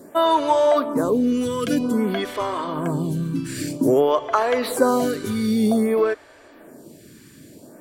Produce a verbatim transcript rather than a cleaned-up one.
我有我的地方，我爱上一位